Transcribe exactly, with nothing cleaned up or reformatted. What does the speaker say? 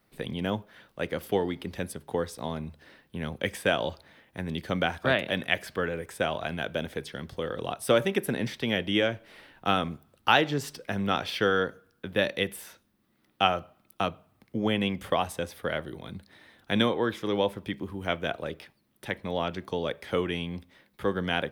thing, you know, like a four week intensive course on, you know, Excel, and then you come back like right. an expert at Excel, and that benefits your employer a lot. So I think it's an interesting idea. Um, I just am not sure that it's a, a winning process for everyone. I know it works really well for people who have that like technological, like coding, programmatic